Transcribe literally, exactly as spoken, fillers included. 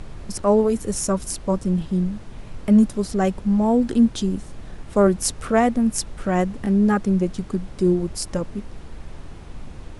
was always a soft spot in him, and it was like mold in cheese, for it spread and spread, and nothing that you could do would stop it.